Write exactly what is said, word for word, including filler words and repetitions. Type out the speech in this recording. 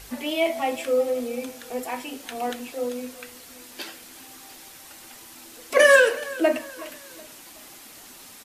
I beat it by trolling you, but it's actually hard to troll you. Like,